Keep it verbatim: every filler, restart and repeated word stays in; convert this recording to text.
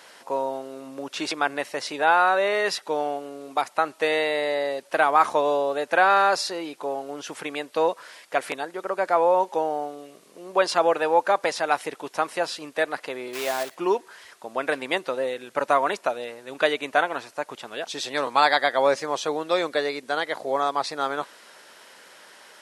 con muchísimas necesidades, con bastante trabajo detrás y con un sufrimiento que al final yo creo que acabó con un buen sabor de boca pese a las circunstancias internas que vivía el club, con buen rendimiento del protagonista, de, de un Calle Quintana que nos está escuchando ya. Sí, señor, un Málaga que acabó decimosegundo y un Calle Quintana que jugó nada más y nada menos